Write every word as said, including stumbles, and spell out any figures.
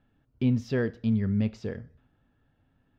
insert in your mixer.